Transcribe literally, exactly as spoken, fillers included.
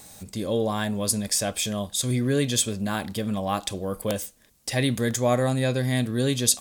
The O-line wasn't exceptional, so he really just was not given a lot to work with. Teddy Bridgewater, on the other hand, really just